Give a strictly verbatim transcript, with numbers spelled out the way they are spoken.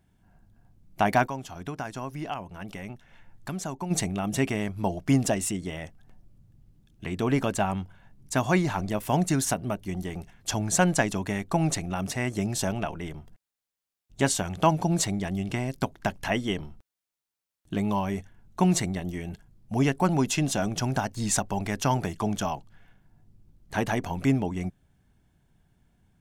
大家剛才都戴咗 V R 眼鏡，感受工程纜車嘅無邊際視野。嚟到呢個站就可以行入仿照實物原型重新製造嘅工程纜車影相留念，一嘗當工程人員嘅獨特體驗。另外，工程人員每日均會穿上重達二十磅嘅裝備工作，睇睇旁邊模型。